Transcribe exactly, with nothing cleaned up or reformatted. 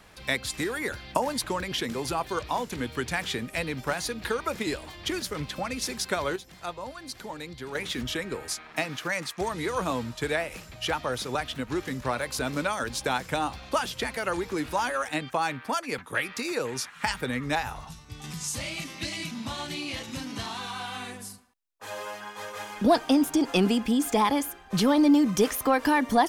Exterior. Owens Corning shingles offer ultimate protection and impressive curb appeal. Choose from twenty-six colors of Owens Corning Duration shingles and transform your home today. Shop our selection of roofing products on Menards dot com. Plus, check out our weekly flyer and find plenty of great deals happening now. Save big money at Menards. Want instant M V P status? Join the new Dick's Scorecard Plus